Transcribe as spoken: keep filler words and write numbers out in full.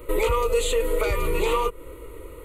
You know this shit fact. You know